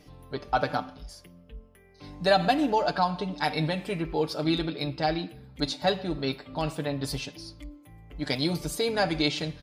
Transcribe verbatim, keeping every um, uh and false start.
with other companies. There are many more accounting and inventory reports available in Tally which help you make confident decisions. You can use the same navigation